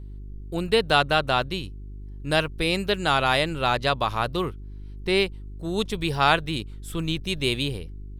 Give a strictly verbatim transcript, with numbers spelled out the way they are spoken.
उं'दे दादा-दादी नरपेंद्र नारायण राजा बहादुर ते कूच बिहार दी सुनीति देवी हे।